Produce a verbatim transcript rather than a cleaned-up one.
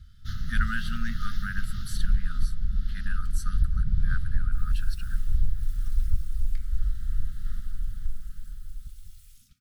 It originally operated from studios located on South Clinton Avenue in Rochester.